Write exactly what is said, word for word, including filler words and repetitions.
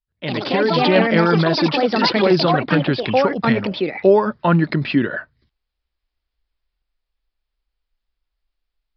And the carriage jam error message displays on the printer's control panel or on your computer.